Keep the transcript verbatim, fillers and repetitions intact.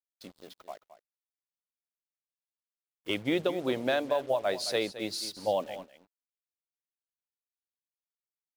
Jesus Christ. If you don't remember what I said this morning,